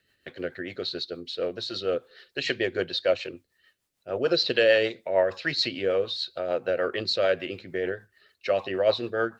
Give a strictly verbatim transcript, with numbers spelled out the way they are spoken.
semiconductor ecosystem. So this is a this should be a good discussion. Uh, with us today are three C E Os uh, that are inside the incubator: Jyoti Rosenberg,